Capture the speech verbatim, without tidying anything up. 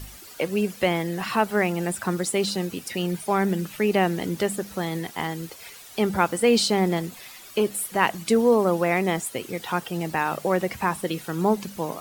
we've been hovering in this conversation between form and freedom and discipline and improvisation, and it's that dual awareness that you're talking about, or the capacity for multiple